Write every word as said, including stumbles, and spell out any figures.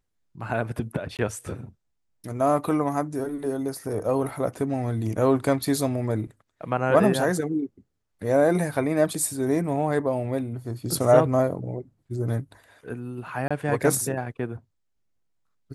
ما ما تبدأش يا اسطى. ان انا كل ما حد يقول لي يقول لي اصل اول حلقتين مملين، اول كام سيزون ممل. ما انا وانا مش عايز يعني. اقول يعني ايه اللي هيخليني امشي سيزونين وهو هيبقى ممل في في سيزون، عارف ان بالظبط. هو هيبقى ممل في سيزونين. الحياة فيها كام وكسل. ساعة كده.